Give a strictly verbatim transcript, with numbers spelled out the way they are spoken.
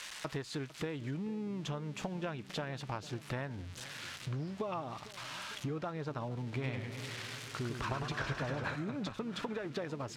됐을 때 윤 전 총장 입장에서 봤을 땐 누가 여당에서 나오는 게 그 바람직할까요? 윤 전 총장 입장에서 봤을